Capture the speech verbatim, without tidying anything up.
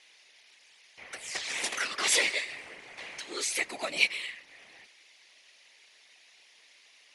博士、どうしてここに。